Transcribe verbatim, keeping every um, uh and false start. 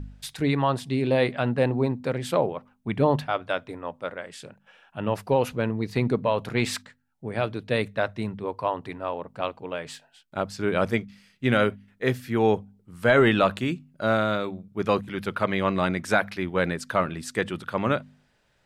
three months delay and then winter is over. We don't have that in operation. And of course, when we think about risk, we have to take that into account in our calculations. Absolutely. I think, you know, if you're very lucky uh, with Olkiluoto coming online exactly when it's currently scheduled to come on it,